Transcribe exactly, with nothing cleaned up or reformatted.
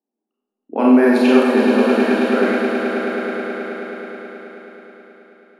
One man's joke is another man's brain.